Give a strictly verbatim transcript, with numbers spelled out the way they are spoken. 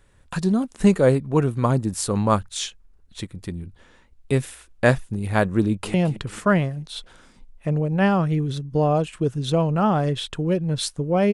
I do not think I would have minded so much, she continued, if Ethne had really came to France, and when now he was obliged with his own eyes to witness the way